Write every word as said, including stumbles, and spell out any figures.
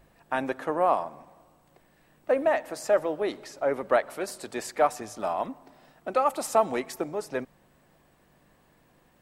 and the Quran. They met for several weeks over breakfast to discuss Islam, and after some weeks the Muslim